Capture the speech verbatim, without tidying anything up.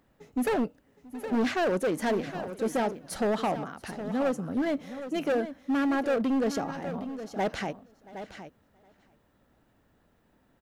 你知道你你害我这里差点就是要抽号码牌，你知道为什么？因为那个妈妈都拎着小孩来排来排。